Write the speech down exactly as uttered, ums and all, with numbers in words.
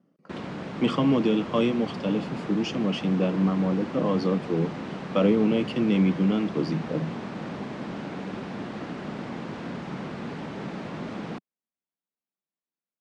میخوام مدل‌های مختلف فروش ماشین در ممالک آزاد رو برای اونایی که نمیدونن توضیح بدم.